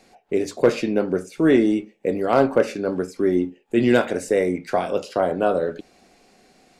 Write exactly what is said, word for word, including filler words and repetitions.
and it's question number three, and you're on question number three, then you're not going to say, try, let's try another.